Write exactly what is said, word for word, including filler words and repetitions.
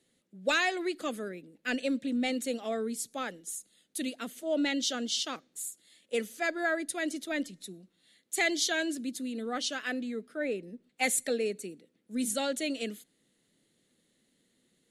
While recovering and implementing our response to the aforementioned shocks, in February twenty twenty-two, tensions between Russia and Ukraine escalated, resulting in